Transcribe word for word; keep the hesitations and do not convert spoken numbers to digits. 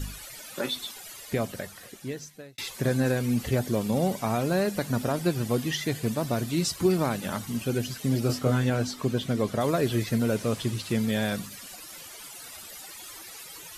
Cześć. Piotrek, jesteś trenerem triatlonu, ale tak naprawdę wywodzisz się chyba bardziej z pływania. Przede wszystkim z doskonalenia skutecznego kraula. Jeżeli się mylę, to oczywiście mnie